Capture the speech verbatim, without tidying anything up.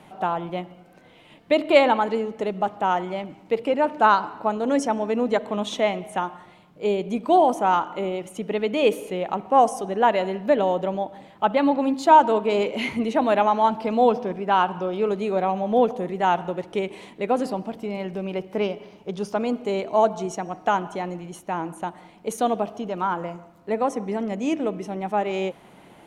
battaglie. Perché la madre di tutte le battaglie? Perché in realtà quando noi siamo venuti a conoscenza eh, di cosa eh, si prevedesse al posto dell'area del velodromo, abbiamo cominciato che, diciamo, eravamo anche molto in ritardo, io lo dico, eravamo molto in ritardo perché le cose sono partite nel duemilatré e giustamente oggi siamo a tanti anni di distanza e sono partite male. Le cose bisogna dirlo, bisogna fare